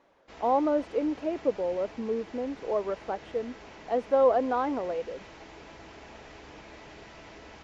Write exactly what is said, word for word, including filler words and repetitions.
almost incapable of movement or reflection, as though annihilated.